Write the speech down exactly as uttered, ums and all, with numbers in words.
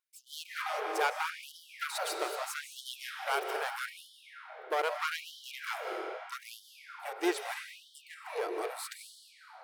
Japan सशस्त्र प्रार्थना गर्ने परम्परा यो देशभरि